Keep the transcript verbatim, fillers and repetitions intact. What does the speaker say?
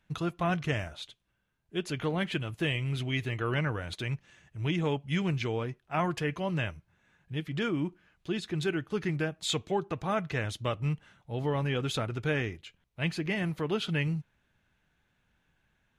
Cliff Podcast. It's a collection of things we think are interesting, and we hope you enjoy our take on them. And if you do, please consider clicking that Support the Podcast button over on the other side of the page. Thanks again for listening.